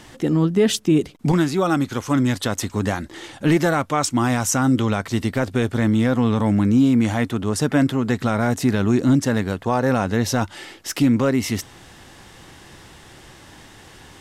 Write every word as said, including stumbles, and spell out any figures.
De știri. Bună ziua, la microfon Mircea Țicudean. Lidera P A S, Maia Sandu, l-a criticat pe premierul României, Mihai Tudose, pentru declarațiile lui înțelegătoare la adresa schimbării sistemului